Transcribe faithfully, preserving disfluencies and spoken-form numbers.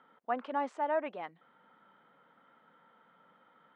When can I set out again?